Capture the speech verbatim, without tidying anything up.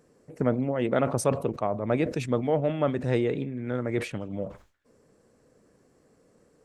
جبت مجموع يبقى انا كسرت القاعده، ما جبتش مجموع هم متهيئين ان انا ما اجيبش مجموع.